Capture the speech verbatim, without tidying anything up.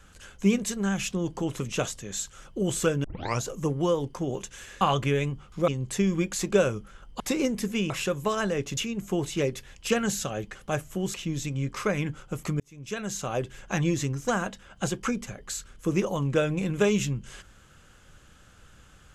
The International Court of Justice, also known as the World Court, arguing two weeks ago to intervene. Russia violated nineteen forty-eight genocide by falsely accusing Ukraine of committing genocide and using that as a pretext for the ongoing invasion.